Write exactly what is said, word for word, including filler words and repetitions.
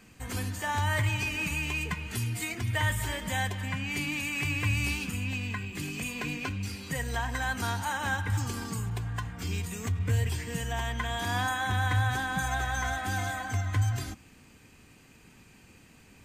Mencari cinta sejati, telah lama aku hidup berkelana.